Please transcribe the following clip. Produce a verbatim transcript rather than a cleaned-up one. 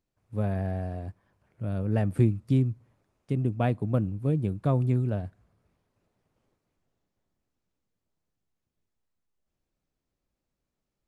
và uh, làm phiền chim trên đường bay của mình với những câu như là